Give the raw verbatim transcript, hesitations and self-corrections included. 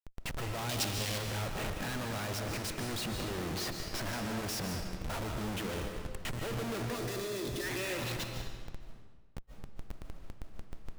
He provides us there about analyzing conspiracy theories. So have a listen. I hope you enjoy it. Open the book, it is, jackass.